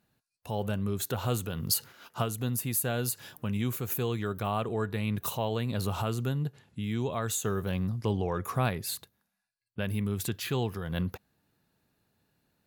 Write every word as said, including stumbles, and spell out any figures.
Paul then moves to husbands. Husbands, he says, when you fulfill your God-ordained calling as a husband, you are serving the Lord Christ. Then he moves to children and